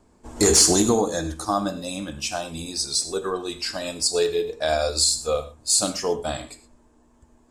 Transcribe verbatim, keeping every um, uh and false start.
Its legal and common name in Chinese is literally translated as the "central bank".